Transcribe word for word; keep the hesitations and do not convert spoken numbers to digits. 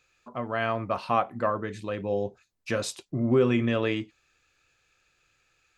around the hot garbage label just willy-nilly.